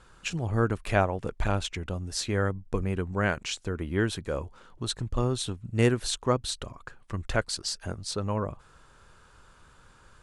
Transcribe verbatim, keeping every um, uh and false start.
The original herd of cattle that pastured on the Sierra Bonita Ranch thirty years ago was composed of native scrub stock from Texas and Sonora.